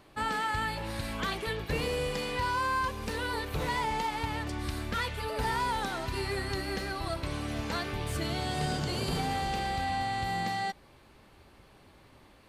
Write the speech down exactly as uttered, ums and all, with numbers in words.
I can be your good friend. I can love you until the end.